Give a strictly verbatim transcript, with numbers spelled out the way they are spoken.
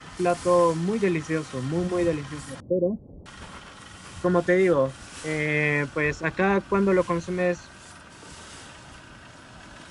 Plato muy delicioso, muy, muy delicioso. Pero, como te digo, eh, pues acá cuando lo consumes